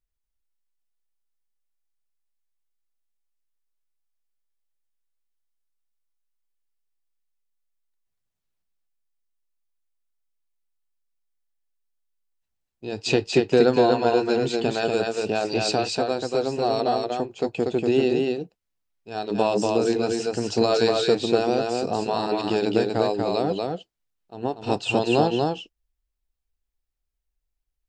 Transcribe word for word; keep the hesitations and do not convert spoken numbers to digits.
Ya çektikleri muamele demişken evet yani iş arkadaşlarımla aram çok da kötü değil. Yani bazılarıyla sıkıntılar yaşadım evet ama hani geride kaldılar. Ama patronlar